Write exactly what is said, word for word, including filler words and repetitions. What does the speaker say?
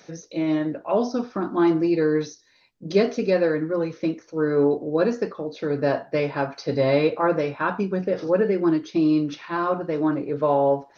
and also frontline leaders get together and really think through what is the culture that they have today? Are they happy with it? What do they want to change? How do they want to evolve?